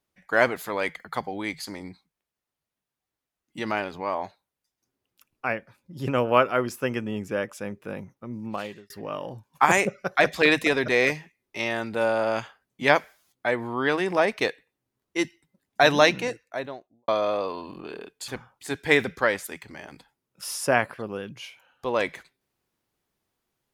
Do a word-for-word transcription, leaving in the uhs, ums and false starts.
grab it for like a couple weeks. I mean, you might as well. I, you know what? I was thinking the exact same thing. I might as well. I, I played it the other day, and uh, yep, I really like it. It, I like it. I don't love it to to pay the price they command. Sacrilege. But like,